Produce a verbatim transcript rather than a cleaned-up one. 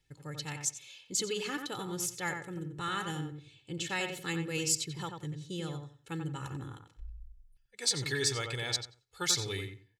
cortex. And so we have to almost start from the bottom and try to find ways to help them heal from the bottom up. I guess I'm curious if I can ask personally,